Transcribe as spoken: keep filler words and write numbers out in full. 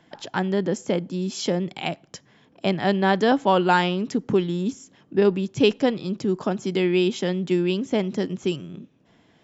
under the Sedition Act and another for lying to police will be taken into consideration during sentencing